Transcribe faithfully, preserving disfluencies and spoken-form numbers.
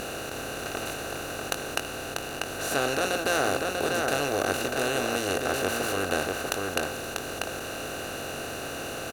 Sanda da wɔde kan wɔ ate dan mu no yɛ afɛ foforɔ da.